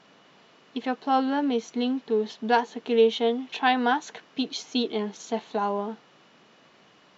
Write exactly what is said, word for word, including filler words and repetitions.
if your problem is linked to blood circulation try musk peach seed and safflower